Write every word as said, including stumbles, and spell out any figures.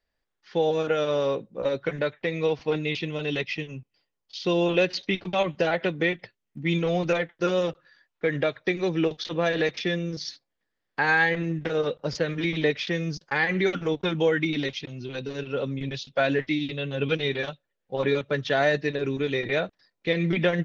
for uh, uh, conducting of one nation, one election. So let's speak about that a bit. We know that the conducting of Lok Sabha elections and uh, assembly elections and your local body elections, whether a municipality in an urban area or your panchayat in a rural area, can be done